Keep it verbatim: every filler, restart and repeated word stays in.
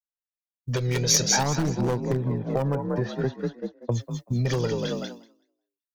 The municipality is located in the former district of Mittelland.